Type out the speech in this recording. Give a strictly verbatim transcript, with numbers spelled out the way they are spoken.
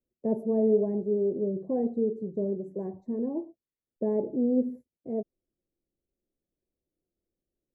That's why we want you, we encourage you to join the Slack channel. But if